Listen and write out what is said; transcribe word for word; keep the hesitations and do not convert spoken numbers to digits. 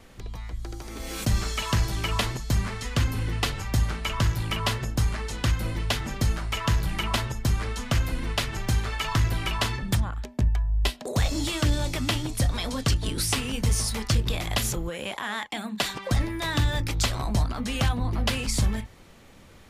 I am. When I look at you, I wanna be, I wanna be so